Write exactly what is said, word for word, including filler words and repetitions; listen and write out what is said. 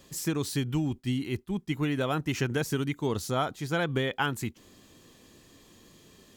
fossero seduti e tutti quelli davanti scendessero di corsa, ci sarebbe, anzi